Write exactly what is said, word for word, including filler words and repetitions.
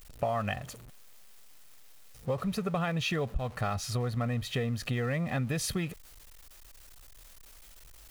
Barnett. Welcome to the Behind the Shield podcast. As always, my name's James Gearing, and this week